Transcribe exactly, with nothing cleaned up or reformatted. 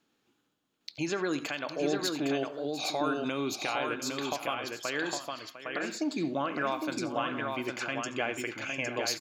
He's a really kind of old really school, old hard-nosed guy that's tough on his players. But I think you want your offensive lineman to be the kinds of guys that can handle